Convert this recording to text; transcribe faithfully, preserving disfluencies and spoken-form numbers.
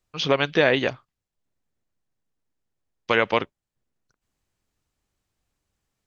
No solamente a ella. Pero por,